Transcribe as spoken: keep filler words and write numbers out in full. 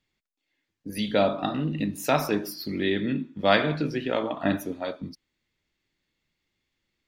Sie gab an, in Sussex zu leben, weigerte sich aber, Einzelheiten zu nennen.